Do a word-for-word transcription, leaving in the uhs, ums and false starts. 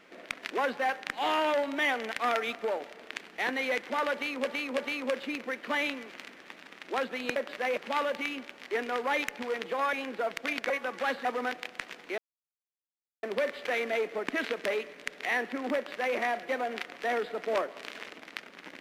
was that all men are equal, and the equality which he, which he, which he proclaimed was the, the equality in the right to enjoy of free the blessed government in, in which they may participate and to which they have given their support.